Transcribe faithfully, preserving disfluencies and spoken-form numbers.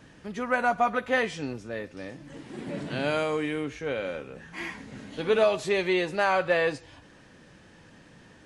Haven't you read our publications lately? Oh, you should. The good old C of E is nowadays